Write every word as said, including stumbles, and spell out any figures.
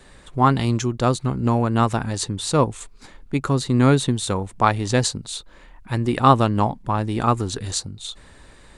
One angel does not know another as himself, because he knows himself by his essence, and the other not by the other's essence.